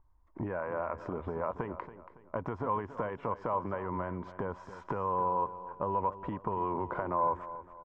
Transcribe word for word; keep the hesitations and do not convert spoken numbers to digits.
Yeah, yeah, absolutely. I think at this early stage of sales enablement, there's still a lot of people who kind of